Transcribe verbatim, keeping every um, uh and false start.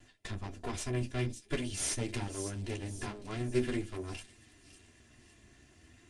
Cafodd gwasanaethau brys eu galw yn dilyn damwain ddifrifol ar